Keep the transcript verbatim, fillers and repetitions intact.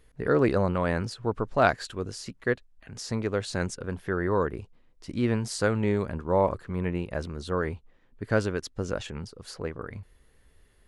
The early Illinoisans were perplexed with a secret and singular sense of inferiority to even so new and raw a community as Missouri because of its possessions of slavery.